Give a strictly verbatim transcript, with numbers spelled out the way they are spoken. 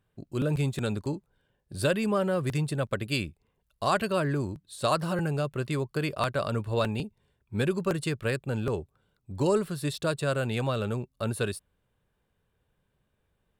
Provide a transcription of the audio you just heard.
ఉల్లంఘించినందుకు జరిమానా విధించినప్పటికీ, ఆటగాళ్లు సాధారణంగా ప్రతి ఒక్కరి ఆట అనుభవాన్ని మెరుగుపరిచే ప్రయత్నంలో గోల్ఫ్ శిష్టాచార నియమాలను అనుసరిస్తారు.